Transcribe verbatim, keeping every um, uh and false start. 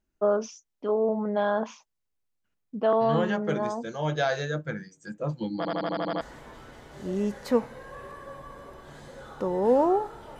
Dos, donas, No, ya perdiste, donas. no, ya, ya, ya perdiste. Estás muy mal. 이초, 도,